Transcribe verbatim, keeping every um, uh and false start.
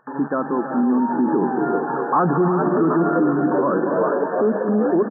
শীতাতপ নিয়ন্ত্রিত আধুনিক প্রযুক্তি নির্ভর